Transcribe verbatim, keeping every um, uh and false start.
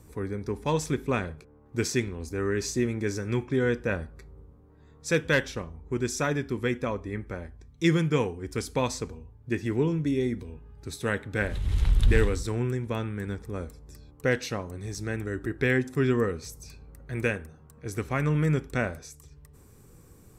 for them to falsely flag the signals they were receiving as a nuclear attack, said Petrov, who decided to wait out the impact, even though it was possible that he wouldn't be able to strike back. There was only one minute left. Petrov and his men were prepared for the worst, and then, as the final minute passed,